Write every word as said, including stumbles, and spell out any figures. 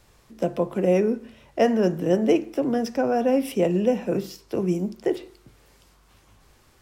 Etterpåkløv er nødvendig om man skal være i fjellet høst og vinter.